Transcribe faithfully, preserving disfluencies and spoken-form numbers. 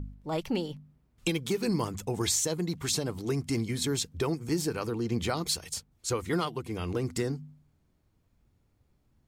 like me. In a given month, over seventy percent of LinkedIn users don't visit other leading job sites. So if you're not looking on LinkedIn...